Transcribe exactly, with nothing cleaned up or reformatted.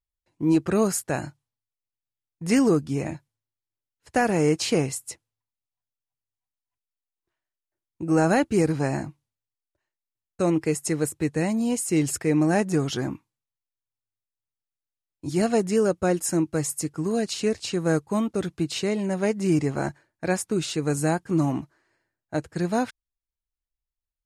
Непросто. Дилогия. Вторая часть. Глава первая. Тонкости воспитания сельской молодежи. Я водила пальцем по стеклу, очерчивая контур печального дерева, растущего за окном, открывавшего